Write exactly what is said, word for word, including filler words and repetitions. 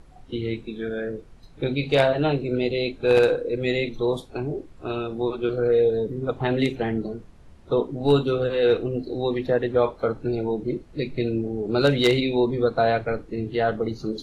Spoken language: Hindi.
ये है कि जो है, क्योंकि क्या है ना कि मेरे एक मेरे एक दोस्त हैं, वो जो है मतलब फैमिली फ्रेंड हैं, तो वो जो है उन वो बेचारे जॉब करते हैं वो भी, लेकिन मतलब यही वो भी बताया करते हैं कि यार बड़ी समस्या